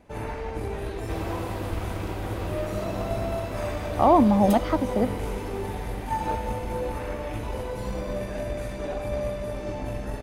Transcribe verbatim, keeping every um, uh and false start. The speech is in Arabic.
اه، ما هو متحف السادات.